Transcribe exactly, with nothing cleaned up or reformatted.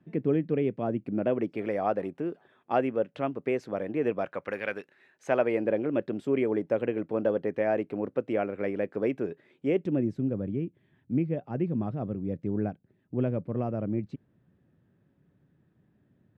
தொழில்துறையை பாதிக்கும் நடவடிக்கைகளை ஆதரித்து அதிபர் ட்ரம்ப் பேசுவார் என்று எதிர்பார்க்கப்படுகிறது. சலவை இயந்திரங்கள் மற்றும் சூரிய ஒளி தகடுகள் போன்றவற்றை தயாரிக்கும் உற்பத்தியாளர்களை இலக்கு வைத்து ஏற்றுமதி சுங்க வரியை மிக அதிகமாக அவர் உயர்த்தியுள்ளார். உலக பொருளாதார மீட்சி